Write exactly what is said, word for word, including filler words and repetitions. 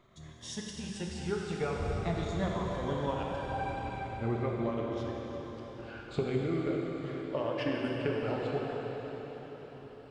sixty-six years ago, and is never fully left. There was no blood in the scene. So they knew that uh, she had been killed elsewhere.